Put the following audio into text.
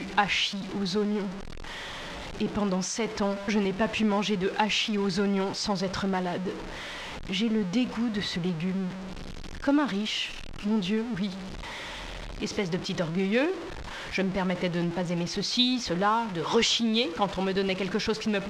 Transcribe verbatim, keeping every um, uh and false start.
hachis aux oignons. Et pendant sept ans, je n'ai pas pu manger de hachis aux oignons sans être malade. J'ai le dégoût de ce légume. Comme un riche, mon Dieu, oui. Espèce de petit orgueilleux, je me permettais de ne pas aimer ceci, cela, de rechigner quand on me donnait quelque chose qui ne me